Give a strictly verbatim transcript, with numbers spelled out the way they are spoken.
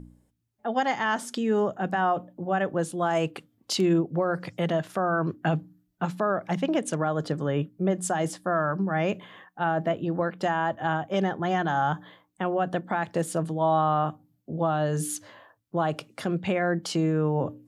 I want to ask you about what it was like to work at a firm, a, a firm, I think it's a relatively mid-sized firm, right, uh, that you worked at uh, in Atlanta, and what the practice of law was like compared to